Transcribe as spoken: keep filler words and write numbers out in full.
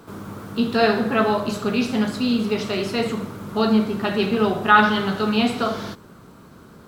i to je upravo iskorišteno, svi izvještaji, sve su podnijeti kad je bilo upražnjeno to mjesto.